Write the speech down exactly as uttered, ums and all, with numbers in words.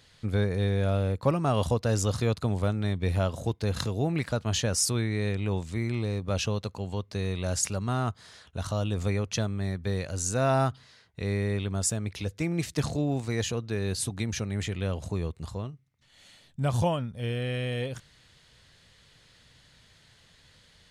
וכל המערכות האזרחיות כמובן בהיערכות חירום לקראת מה שעשוי להוביל בשעות הקרובות להסלמה, לאחר הלוויות שם בעזה. למעשה המקלטים נפתחו ויש עוד סוגים שונים של היערכויות, נכון? נכון.